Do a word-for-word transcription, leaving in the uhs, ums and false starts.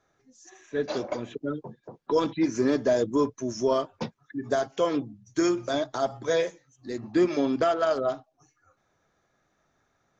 cette fonction quand ils venaient d'arriver au pouvoir, d'attendre deux, hein, après les deux mandats là, là,